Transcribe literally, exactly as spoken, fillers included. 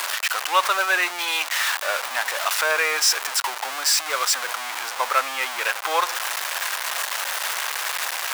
škatulata ve vedení, nějaké aféry s etickou komisí a vlastně takový zbabraný její report.